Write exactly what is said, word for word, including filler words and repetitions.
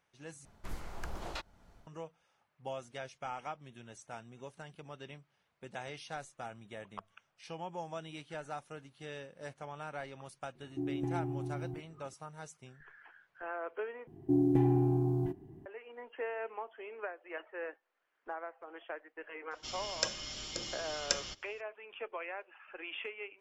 مجلس اون رو بازگشت به عقب میدونستن، میگفتن که ما داریم به دهه شصت برمیگردیم. شما به عنوان یکی از افرادی که احتمالاً رأی مثبت دادید به این طرح معتقد به این داستان هستین؟ ببینید اینه که ما تو این وضعیت نوسان شدید قیمت‌ها غیر از این که باید ریشه این